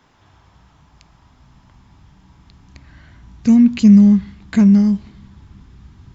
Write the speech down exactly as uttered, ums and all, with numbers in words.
дом кино канал